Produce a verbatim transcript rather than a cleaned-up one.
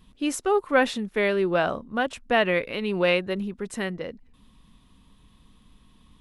He spoke Russian fairly well, much better anyway than he pretended.